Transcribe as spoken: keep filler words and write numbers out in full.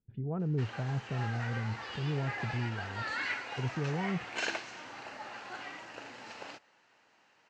If you want to move fast on an item, then you watch the blue line. But if you're along